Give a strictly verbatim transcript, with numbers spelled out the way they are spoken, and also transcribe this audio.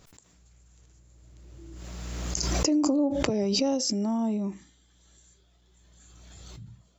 ты глупая я знаю